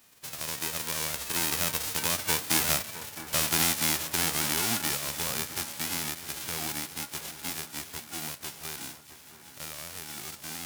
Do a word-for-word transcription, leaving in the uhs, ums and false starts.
العربي أربعة وعشرين لهذا الصباح، وفيها البريدي يستمع اليوم لأعضاء حزبه للتشاور في تشكيلة حكومة الظل. العاهل الأردني